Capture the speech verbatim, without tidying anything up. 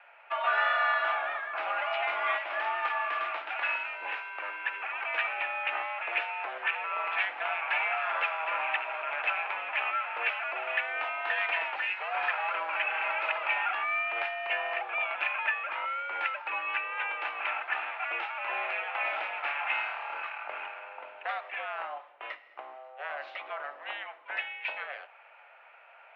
She got a real big chair.